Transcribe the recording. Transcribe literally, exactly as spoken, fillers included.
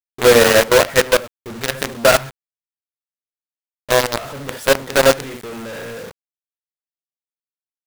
واجواء حلوه والجرافيك بقى اه اخد بحساب كده بدري في ال-